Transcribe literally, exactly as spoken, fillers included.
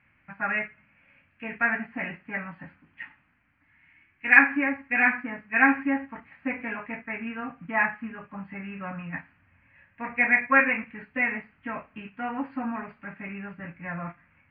a saber que el Padre Celestial nos escuchó. Gracias, gracias, gracias, porque sé que lo que he pedido ya ha sido concedido, amigas. Porque recuerden que ustedes, yo y todos somos los preferidos del Creador.